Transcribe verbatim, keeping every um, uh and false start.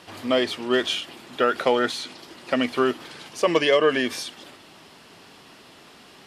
Nice, rich, dark colors coming through. Some of the outer leaves